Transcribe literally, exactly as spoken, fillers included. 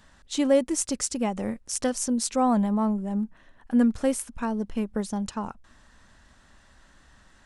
She laid the sticks together, stuffed some straw in among them, and then placed the pile of papers on top.